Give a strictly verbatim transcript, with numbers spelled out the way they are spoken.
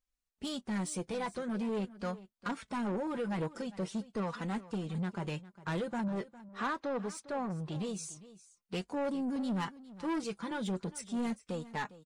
ピーター・セテラとのデュエット、アフター・オールがろくいとヒットを放っている中で、アルバム、ハート・オブ・ストーンリリース。レコーディングには、当時彼女と付き合っていた、